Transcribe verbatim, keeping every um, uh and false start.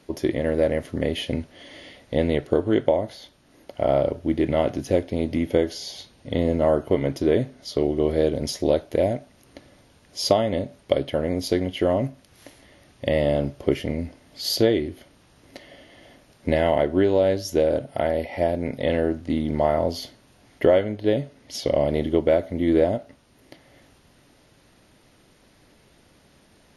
to enter that information in the appropriate box. Uh, we did not detect any defects in our equipment today, so we'll go ahead and select that, sign it by turning the signature on and pushing save. Now I realized that I hadn't entered the miles driving today, so I need to go back and do that.